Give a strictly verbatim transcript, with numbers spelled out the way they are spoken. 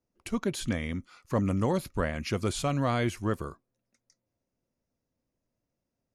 took its name from the north branch of the Sunrise River.